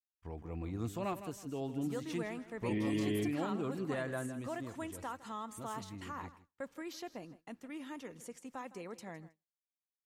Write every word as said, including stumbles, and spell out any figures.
Programı yılın son haftasında olduğumuz için iki bin on dördün değerlendirmesini yapacağız. Nasıl bir